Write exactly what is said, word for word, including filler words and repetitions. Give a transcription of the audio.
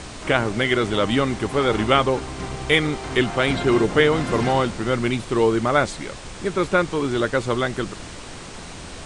cajas negras del avión que fue derribado en el país europeo, informó el primer ministro de Malasia. Mientras tanto, desde la Casa Blanca, el